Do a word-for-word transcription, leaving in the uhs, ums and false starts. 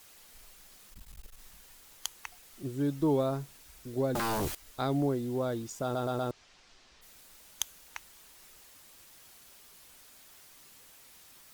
Zedoa Gwali Amweiwa Isana